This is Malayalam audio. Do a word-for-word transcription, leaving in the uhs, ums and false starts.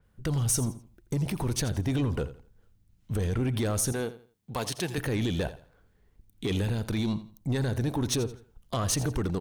അടുത്ത മാസം എനിക്ക് കുറച്ച് അതിഥികളുണ്ട്. വേറൊരു ഗ്യാസിന് ബജറ്റ് എന്റെ കയ്യിലില്ല. എല്ലാ രാത്രിയും ഞാൻ അതിനെക്കുറിച്ച് ആശങ്കപ്പെടുന്നു.